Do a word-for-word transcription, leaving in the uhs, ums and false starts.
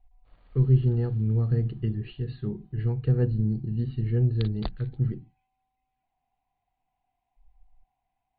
Originaire de Nouareg et de Chiasso, Jean Cavadini vit ses jeunes années à Couvet.